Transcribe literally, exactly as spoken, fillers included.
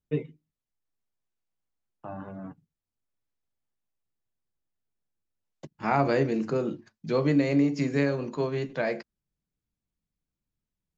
देखिए, हाँ हाँ भाई बिल्कुल। जो भी नई नई चीजें हैं उनको भी ट्राई